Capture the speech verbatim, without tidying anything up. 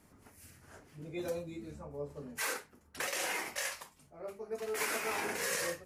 Binigay lang yung details ng customer. Parang pag napanood ka